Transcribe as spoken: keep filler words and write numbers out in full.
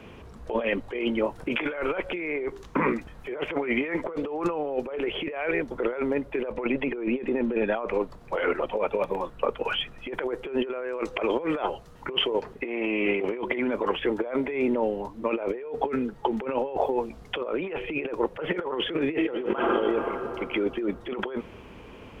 con empeño, y que la verdad es que fijarse muy bien cuando uno va a elegir a alguien, porque realmente la política hoy día tiene envenenado a todo el pueblo, a todo, a todo, a todo, a todo. Y esta cuestión yo la veo para los dos lados. Incluso eh, veo que hay una corrupción grande y no no la veo con, con buenos ojos. Todavía sigue la corrupción, parece que la corrupción hoy día se abrió más todavía, porque te, te lo pueden